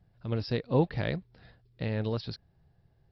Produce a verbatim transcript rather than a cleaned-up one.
I'm going to say OK, and let's just